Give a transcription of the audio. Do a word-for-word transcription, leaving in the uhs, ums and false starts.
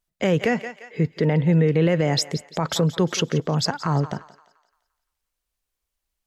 Eikö? Hyttynen hymyili leveästi paksun tupsupiponsa alta.